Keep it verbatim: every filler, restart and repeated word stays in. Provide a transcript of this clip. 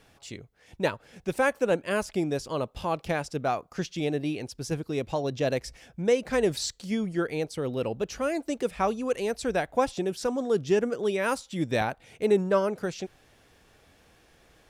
you. Now, the fact that I'm asking this on a podcast about Christianity and specifically apologetics may kind of skew your answer a little, but try and think of how you would answer that question if someone legitimately asked you that in a non-Christian